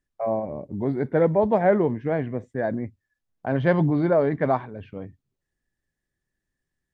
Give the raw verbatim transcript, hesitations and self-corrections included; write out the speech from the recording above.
اه الجزء التالت برضه حلو مش وحش، بس يعني انا شايف الجزء الاولاني كان احلى شويه.